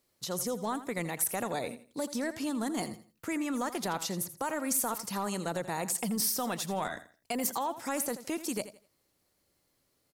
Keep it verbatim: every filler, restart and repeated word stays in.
you'll want for your next getaway, like European linen, premium luggage options, buttery soft Italian leather bags, and so much more. And is all priced at fifty to